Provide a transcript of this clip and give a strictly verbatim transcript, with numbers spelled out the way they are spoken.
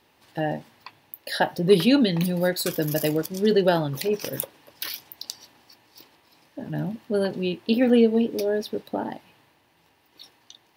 uh, cut the human who works with them, but they work really well on paper. I don't know. Will it, we eagerly await Laura's reply.